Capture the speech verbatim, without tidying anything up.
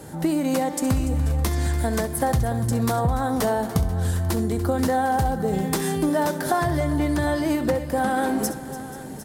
Piriati anatata mtima wanga kundikondabe ngakale ndinalibe kantu